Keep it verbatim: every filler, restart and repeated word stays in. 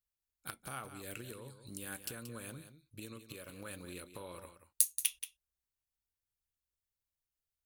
apar wiye aryo nyar ki angwen bino pyera angwen wiye aboro.